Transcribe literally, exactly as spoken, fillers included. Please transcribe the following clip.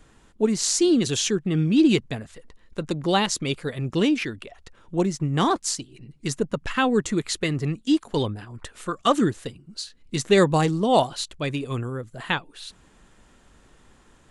What is seen is a certain immediate benefit that the glassmaker and glazier get. What is not seen is that the power to expend an equal amount for other things is thereby lost by the owner of the house.